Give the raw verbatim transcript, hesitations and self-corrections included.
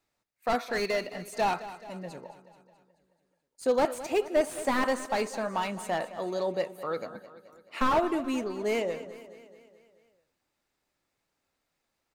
frustrated and stuck and miserable. So let's take this satisficer mindset a little bit further. How do we live